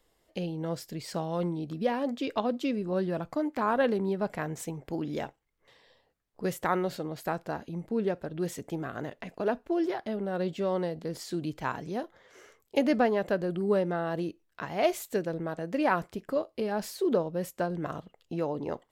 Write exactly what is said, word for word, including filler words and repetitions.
e i nostri sogni di viaggi, oggi vi voglio raccontare le mie vacanze in Puglia. Quest'anno sono stata in Puglia per due settimane. Ecco, la Puglia è una regione del sud Italia ed è bagnata da due mari, a est dal Mar Adriatico e a sud-ovest dal Mar Ionio.